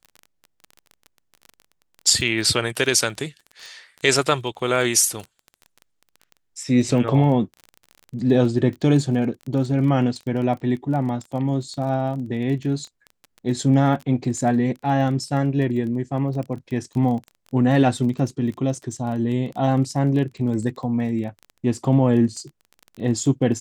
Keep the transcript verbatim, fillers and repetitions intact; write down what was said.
Sí, suena interesante. Esa tampoco la he visto. Sí, son No. como, los directores son her- dos hermanos, pero la película más famosa de ellos es una en que sale Adam Sandler y es muy famosa porque es como una de las únicas películas que sale Adam Sandler que no es de comedia y es como el, s- el súper